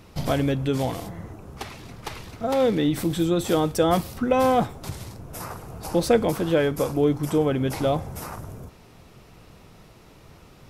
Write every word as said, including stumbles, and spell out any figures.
On va les mettre devant là. Ah ouais, mais il faut que ce soit sur un terrain plat. C'est pour ça qu'en fait j'y arrive pas. Bon écoutez, on va les mettre là.